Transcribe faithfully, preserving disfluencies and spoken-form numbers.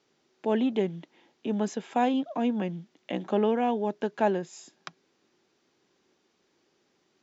Polident Emulsying Ointment and Colora Water Colours